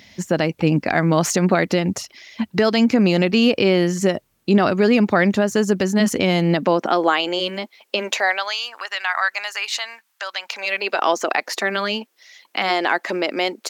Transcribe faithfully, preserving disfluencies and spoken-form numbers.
that I think are most important. Building community is, you know, really important to us as a business in both aligning internally within our organization, building community, but also externally. And our commitment